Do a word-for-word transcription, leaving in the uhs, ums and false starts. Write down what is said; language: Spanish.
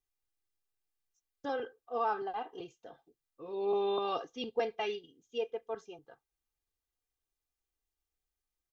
Sol o hablar, listo. Oh, cincuenta y siete por ciento.